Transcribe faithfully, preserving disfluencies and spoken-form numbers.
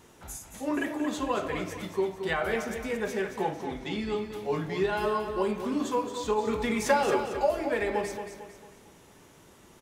Un recurso baterístico que a veces tiende a ser confundido, olvidado o incluso sobreutilizado. Hoy veremos